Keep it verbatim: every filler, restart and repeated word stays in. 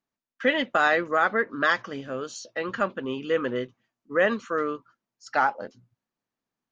Printed by Robert MacLehose and Company, Limited, Renfrew, Scotland.